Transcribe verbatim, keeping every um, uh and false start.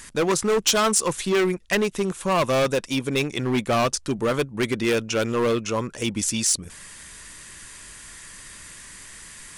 There was no chance of hearing anything further that evening in regard to Brevet Brigadier General John A B C Smith.